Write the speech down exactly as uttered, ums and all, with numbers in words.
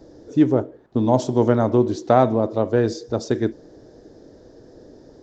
do nosso governador do estado, através da Secretaria